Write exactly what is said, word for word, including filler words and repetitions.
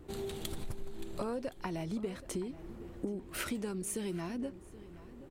Ode à la liberté ou Freedom Sérénade